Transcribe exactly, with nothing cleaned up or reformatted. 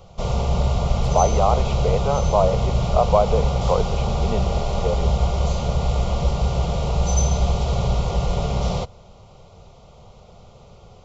Zwei Jahre später war er Hilfsarbeiter im preußischen Innenministerium.